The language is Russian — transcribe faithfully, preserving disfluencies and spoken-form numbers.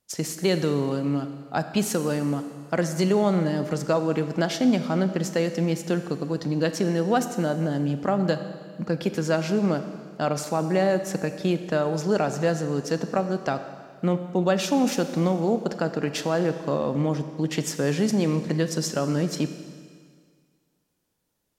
исследуемо, описываемо, разделенное в разговоре, в отношениях, оно перестает иметь только какой-то негативной власти над нами, и правда какие-то зажимы расслабляются, какие-то узлы развязываются. Это правда так. Но по большому счету новый опыт, который человек может получить в своей жизни, ему придется все равно идти